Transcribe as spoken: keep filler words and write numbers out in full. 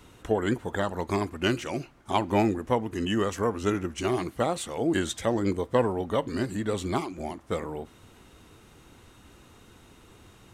Reporting for Capitol Confidential, outgoing Republican U S Representative John Faso is telling the federal government he does not want federal